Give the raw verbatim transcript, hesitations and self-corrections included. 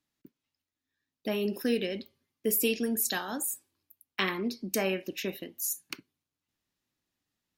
They included "The Seedling Stars" and "Day of the Triffids".